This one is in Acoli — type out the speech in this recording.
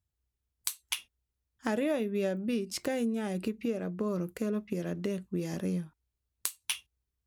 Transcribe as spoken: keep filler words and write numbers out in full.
Aryo i wi abic ka inyayo ki pyera aboro kelo pyera adek wi aryo.